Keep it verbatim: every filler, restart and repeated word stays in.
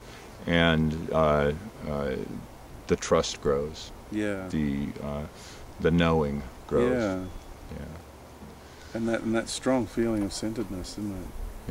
and uh, uh, the trust grows. Yeah. The uh, the knowing grows. Yeah. Yeah. And that and that strong feeling of centeredness, isn't it?